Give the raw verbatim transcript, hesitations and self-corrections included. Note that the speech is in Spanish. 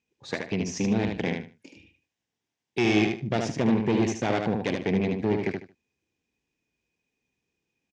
o sea, encima del tren. Eh, básicamente ella estaba como que al pendiente de que